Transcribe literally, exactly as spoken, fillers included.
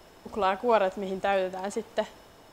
suklaakuoret, mihin täytetään sitten